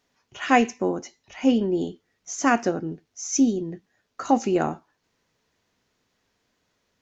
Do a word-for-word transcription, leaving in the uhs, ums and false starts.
Rhaid bod, rheini, Sadwrn, Sy'n, cofio.